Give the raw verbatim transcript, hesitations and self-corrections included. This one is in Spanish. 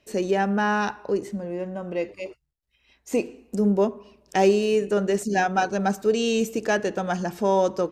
Se llama, uy, se me olvidó el nombre. ¿Qué? Sí, Dumbo. Ahí donde es la parte más turística, te tomas la foto